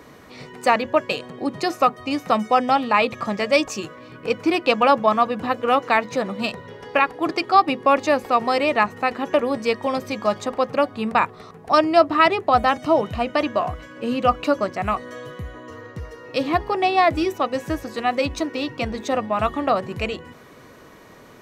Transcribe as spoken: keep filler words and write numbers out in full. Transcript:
चारिपटे उच्च शक्ति संपन्न लाइट खंजा जाइछि। एथिरे केवल वन विभाग कार्य नुहे, प्राकृतिक विपर्यय समय रास्ताघाटू जेकोसी गछपत्र किंबा अन्य भारी पदार्थ उठाई पारिबो एही रक्षक जान। एहाकु नै आज सविशेष सूचना दैछन्ति केन्दुझर वनखंड अधिकारी।